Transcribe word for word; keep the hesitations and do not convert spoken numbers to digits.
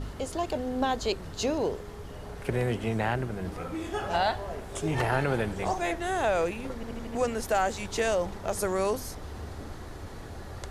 It's like a magic jewel. Karina, do you need a hand with anything? Huh? Do you need a hand with anything? Oh, babe, no. You won the stars, you chill. That's the rules.